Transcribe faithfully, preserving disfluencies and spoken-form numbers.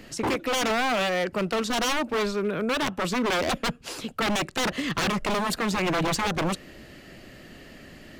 Así que claro, eh, con todo el sarao, pues no, no era posible eh, conectar. Ahora es que lo hemos conseguido, yo se la tenemos